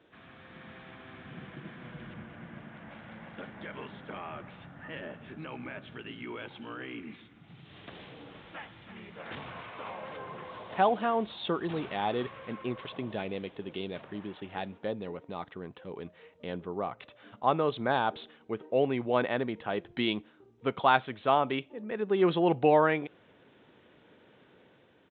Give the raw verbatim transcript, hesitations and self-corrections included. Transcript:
The Devil's Dogs. No match for the U S Marines. Hellhounds certainly added an interesting dynamic to the game that previously hadn't been there with Nocturne, Toten, and Verrucht. On those maps, with only one enemy type being the classic zombie, admittedly it was a little boring.